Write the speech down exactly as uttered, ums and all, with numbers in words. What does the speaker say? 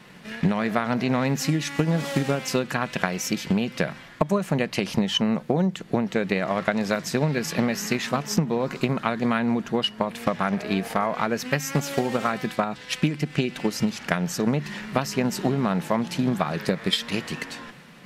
Neu waren die neuen Zielsprünge über ca. dreißig Meter. Obwohl von der technischen und unter der Organisation des M S C Schwarzenburg im Allgemeinen Motorsportverband e V alles bestens vorbereitet war, spielte Petrus nicht ganz so mit, was Jens Ullmann vom Team Walter bestätigt.